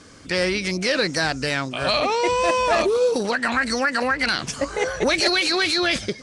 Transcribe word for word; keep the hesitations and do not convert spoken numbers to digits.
Yeah, you can get a goddamn girl. Oh! Wicking, wicking, wicking, wicking up. Wicking, wicking, wicking, wicking.